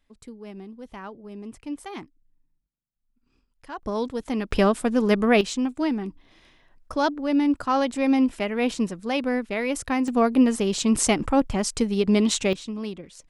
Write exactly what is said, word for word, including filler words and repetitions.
to women without women's consent, coupled with an appeal for the liberation of women. Club women, college women, federations of labor, various kinds of organizations sent protests to the administration leaders.